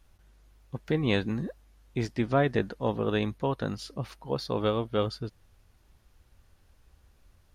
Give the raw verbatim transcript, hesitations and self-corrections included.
Opinion is divided over the importance of crossover versus